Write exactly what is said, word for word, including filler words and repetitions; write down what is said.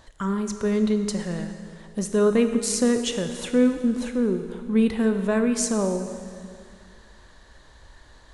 Eyes burned into her, as though they would search her through and through, read her very soul.